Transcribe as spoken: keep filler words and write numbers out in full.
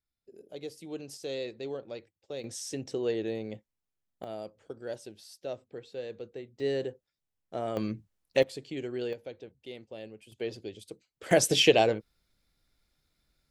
I guess you wouldn't say they weren't like playing scintillating uh, progressive stuff per se, but they did um, execute a really effective game plan, which was basically just to press the shit out of